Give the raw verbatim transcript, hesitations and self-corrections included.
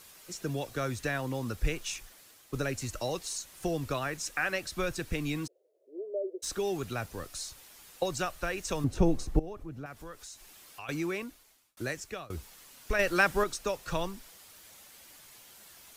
than what goes down on the pitch. With the latest odds, form guides and expert opinions, score with Ladbrokes. Odds update on TalkSport with Ladbrokes. Are you in? Let's go. Play at ladbrokes dot com.